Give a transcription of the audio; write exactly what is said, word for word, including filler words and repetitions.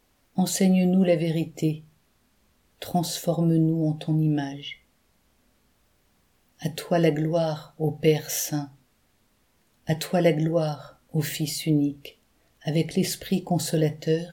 enseigne-nous la vérité, transforme-nous en ton image. À toi la gloire, ô Père Saint, à toi la gloire, ô Fils unique, avec l'Esprit consolateur